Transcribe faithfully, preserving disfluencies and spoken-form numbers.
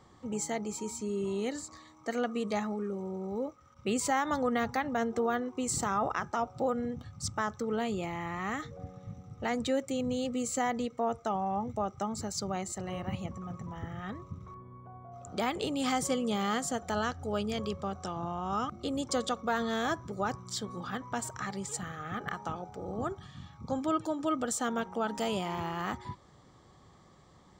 bisa disisir terlebih dahulu. Bisa menggunakan bantuan pisau ataupun spatula ya. Lanjut ini bisa dipotong, potong sesuai selera ya teman-teman. Dan ini hasilnya setelah kuenya dipotong. Ini cocok banget buat suguhan pas arisan ataupun kumpul-kumpul bersama keluarga ya.